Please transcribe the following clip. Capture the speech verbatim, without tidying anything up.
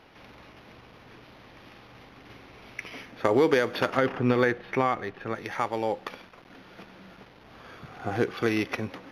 So I will be able to open the lid slightly to let you have a look. Hopefully you can